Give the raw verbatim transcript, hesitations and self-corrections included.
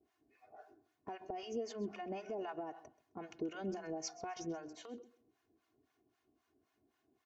El país és un planell elevat, amb turons en les parts del sud